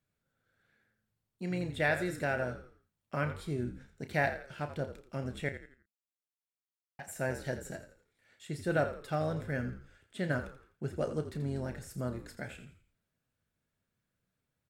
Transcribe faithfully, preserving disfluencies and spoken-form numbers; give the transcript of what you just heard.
You mean Jazzy's got a... On cue, the cat hopped up on the chair. Cat-sized headset. She stood up, tall and prim, chin up, with what looked to me like a smug expression.